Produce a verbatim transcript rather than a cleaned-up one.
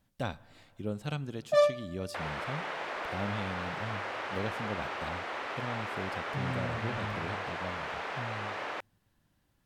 딱 이런 사람들의 추측이 이어지면서 다음 해에는 어, 내가 쓴 거 맞다, 헤르만 헤세의 작품이다라고 발표를 했다고 합니다. 음.